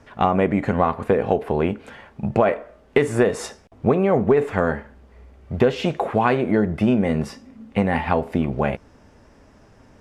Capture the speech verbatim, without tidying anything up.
Uh, maybe you can rock with it, hopefully. But it's this. When you're with her, does she quiet your demons in a healthy way?